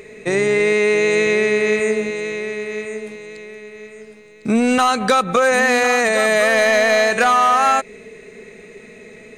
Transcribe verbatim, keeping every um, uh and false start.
ना घबरा